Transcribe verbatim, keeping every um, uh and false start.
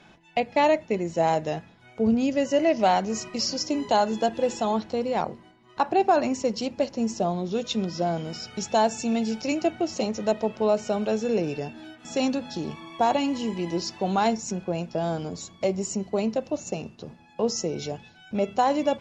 é caracterizada por níveis elevados e sustentados da pressão arterial. A prevalência de hipertensão nos últimos anos está acima de trinta por cento da população brasileira, sendo que, para indivíduos com mais de cinquenta anos, é de cinquenta por cento, ou seja, metade da